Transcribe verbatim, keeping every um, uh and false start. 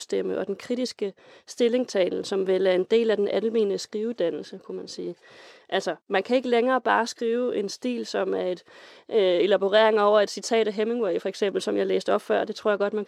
stemme og den kritiske stillingtagen, som vel er en del af den almene skrivedannelse, kunne man sige. Altså, man kan ikke længere bare skrive en stil, som er et øh, elaborering over et citat af Hemingway, for eksempel, som jeg læste op før. Det tror jeg godt, man